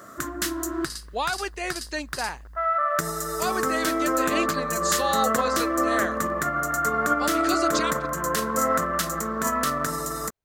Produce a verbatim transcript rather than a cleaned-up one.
Why would David think that? Why would David get the inkling that Saul wasn't there?